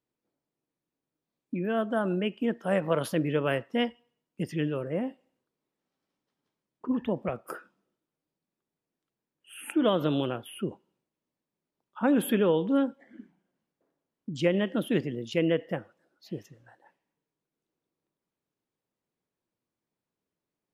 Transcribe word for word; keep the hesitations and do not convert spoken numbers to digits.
Güya'da Mekke Taif arasında bir rivayette getirildi oraya. Kuru toprak. Su lazım buna, su. Hangi suyla oldu? Cennetten su getirildi. Cennetten su getirildi.